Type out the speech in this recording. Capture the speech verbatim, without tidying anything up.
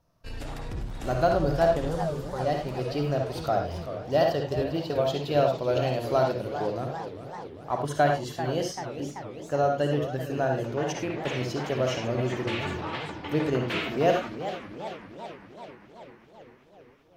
На данном этапе мы можем понять негативное опускание. Для этого переведите ваше тело в положение флага дракона, опускайтесь вниз, и когда дойдете до финальной точки, поднесите ваши ноги к груди. Выпрямите вверх.